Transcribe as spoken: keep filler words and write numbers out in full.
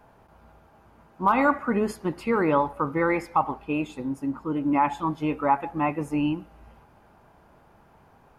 Meyer produced material for various publications, including National Geographic Magazine,